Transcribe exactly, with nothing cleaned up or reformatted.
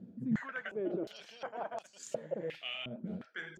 In guter Gesellschaft. Ich bin